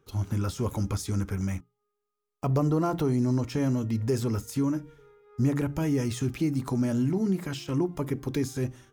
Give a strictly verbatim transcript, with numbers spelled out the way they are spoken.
nella sua compassione per me. Abbandonato in un oceano di desolazione, mi aggrappai ai suoi piedi come all'unica scialuppa che potesse